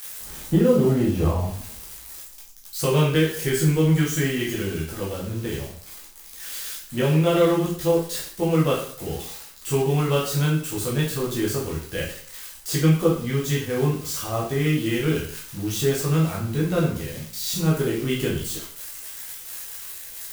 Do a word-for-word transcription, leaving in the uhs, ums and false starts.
이런 논리죠. 서강대 계승범 교수의 얘기를 들어봤는데요. 명나라로부터 책봉을 받고 조공을 바치는 조선의 처지에서 볼 때 지금껏 유지해온 사 대의 예를 무시해서는 안 된다는 게 신하들의 의견이죠.